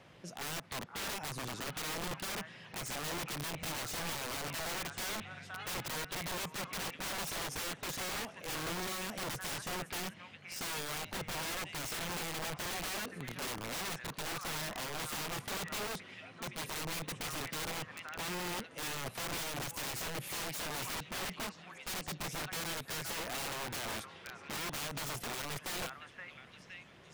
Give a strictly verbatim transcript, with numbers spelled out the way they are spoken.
a aportar a su sociedad nuclear, a saber lo que es la integración a nivel universal, porque yo creo que vamos a hacer posado en una instalación que se ha preparado que sea un elemento legal, regular, que tenemos a unos años colectivos y que finalmente presentaron un informe de investigación falso de este público para que presentaron el caso a los abogados. Luego, desde este